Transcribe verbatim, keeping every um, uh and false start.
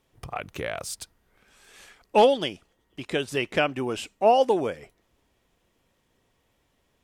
podcast. Only because they come to us all the way